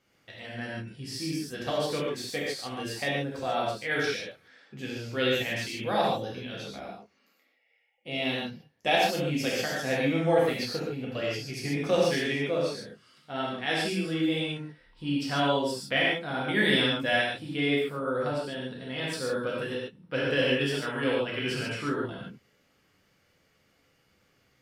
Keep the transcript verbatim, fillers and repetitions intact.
and then he sees the telescope is fixed on this head in the clouds airship, which is a really fancy brothel that he knows about. And that's when he's like starting to have even more things clicking into place. He's getting closer, getting closer. Um, as he's leaving, he tells Bang, uh, Miriam that he gave her husband an answer, but that it, but that it isn't a real, like it isn't a true one.